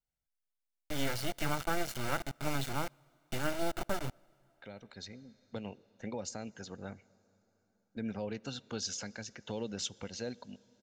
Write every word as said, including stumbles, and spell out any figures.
Y así, ¿qué más pueden estudiar? ¿Qué puedo mencionar? ¿Tiene algún otro juego? Claro que sí. Bueno, tengo bastantes, ¿verdad? De mis favoritos, pues están casi que todos los de Supercell, como